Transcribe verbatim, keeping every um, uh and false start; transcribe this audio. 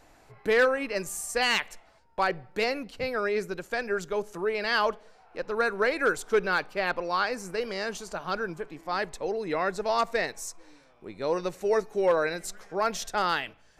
buried and sacked by Ben Kingery as the defenders go three and out. Yet the Red Raiders could not capitalize as they managed just one hundred fifty-five total yards of offense. We go to the fourth quarter, and it's crunch time.